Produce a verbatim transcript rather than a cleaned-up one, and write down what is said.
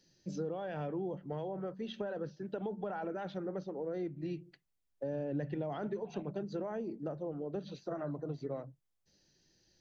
زراعي هروح، ما هو ما فيش فرق، بس انت مجبر على ده عشان ده مثلا قريب ليك. آه لكن لو عندي اوبشن مكان زراعي، لا طبعا ما اقدرش استغنى عن المكان الزراعي.